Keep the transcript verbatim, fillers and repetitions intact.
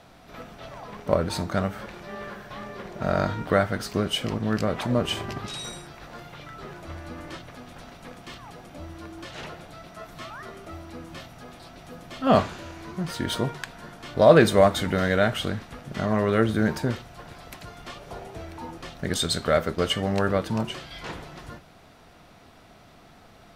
Probably just some kind of uh, graphics glitch. I wouldn't worry about it too much. Oh, that's useful. A lot of these rocks are doing it, actually. I wonder where theirs doing it, too. I think it's just a graphic glitch I won't worry about too much.